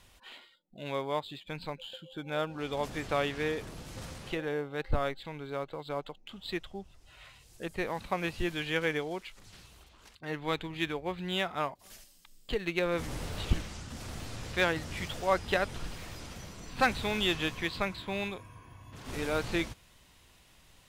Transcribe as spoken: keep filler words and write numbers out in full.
On va voir, suspense insoutenable, le drop est arrivé. Quelle va être la réaction de Zerator? Zerator, toutes ses troupes étaient en train d'essayer de gérer les roaches. Elles vont être obligées de revenir. Alors, quel dégât va faire? Il tue trois, quatre, cinq sondes. Il a déjà tué cinq sondes. Et là, c'est